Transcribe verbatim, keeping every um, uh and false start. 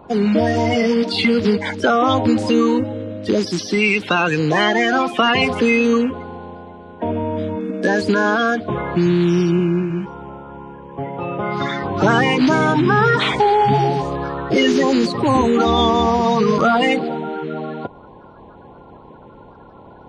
I met you been talking to, just to see if I get mad and I'll fight for you. That's not me. Right now my head isn't screwed on right.